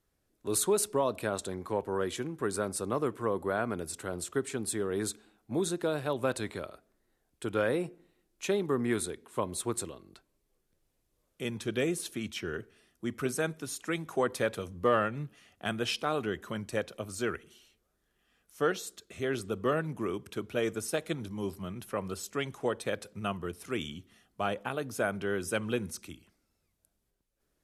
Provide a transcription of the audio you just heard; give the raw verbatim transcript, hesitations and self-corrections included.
The Swiss Broadcasting Corporation presents another program in its transcription series, Musica Helvetica. Today, chamber music from Switzerland. In today's feature, we present the string quartet of Bern and the Stalder Quintet of Zurich. First, here's the Bern group to play the second movement from the string quartet number three by Alexander Zemlinsky.